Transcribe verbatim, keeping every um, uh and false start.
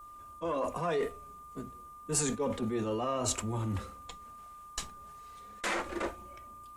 Oh, hi. This has got to be the last one.